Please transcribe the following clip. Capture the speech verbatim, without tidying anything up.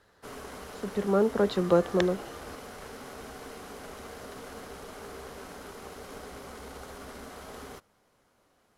супермен против бэтмена